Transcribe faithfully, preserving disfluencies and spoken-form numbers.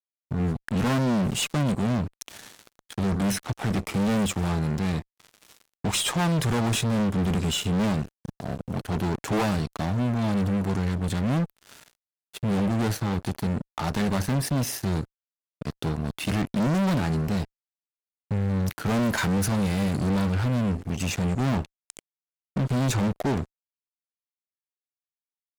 어, 이런 시간이고요. 저도 루이스 카팔디 굉장히 좋아하는데 혹시 처음 들어보시는 분들이 계시면 어, 저도 좋아하니까 홍보 아닌 홍보를 해보자면 지금 영국에서 어쨌든 아델과 샘 스미스의 또 뭐 뒤를 잇는 건 아닌데 음, 그런 감성의 음악을 하는 뮤지션이고 굉장히 젊고